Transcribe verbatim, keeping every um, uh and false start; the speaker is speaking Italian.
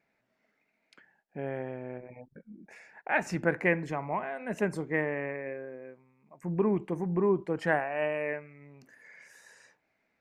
Eh, eh sì, perché diciamo, eh, nel senso che eh, fu brutto, fu brutto, cioè, ehm,